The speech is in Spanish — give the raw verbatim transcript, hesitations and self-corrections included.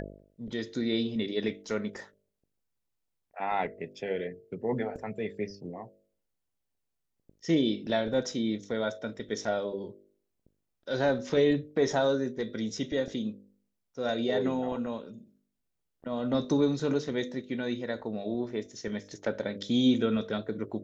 Yo estudié ingeniería electrónica. Ah, qué chévere. Supongo que es bastante difícil, ¿no? Sí, la verdad sí fue bastante pesado. O sea, fue pesado desde principio a fin. Todavía Uy, no, no. no, no, no tuve un solo semestre que uno dijera como, uff, este semestre está tranquilo, no tengo que preocuparme